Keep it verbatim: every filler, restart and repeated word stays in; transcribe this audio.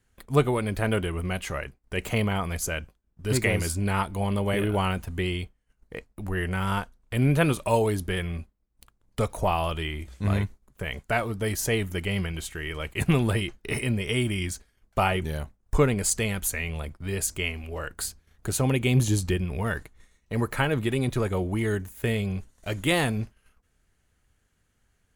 look at what Nintendo did with Metroid. They came out and they said, this because, game is not going the way yeah. we want it to be. We're not. And Nintendo's always been the quality like mm-hmm. thing. That was, they saved the game industry like in the late in the eighties by yeah. putting a stamp saying like this game works, because so many games just didn't work. And we're kind of getting into like a weird thing again